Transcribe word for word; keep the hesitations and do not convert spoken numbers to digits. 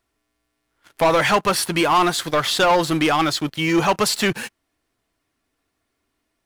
Father, help us to be honest with ourselves and be honest with you. Help us to